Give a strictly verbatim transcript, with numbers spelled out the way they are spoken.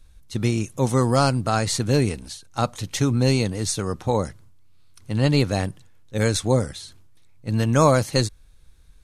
to be overrun by civilians. Up to two million is the report. In any event, there is worse. In the north, his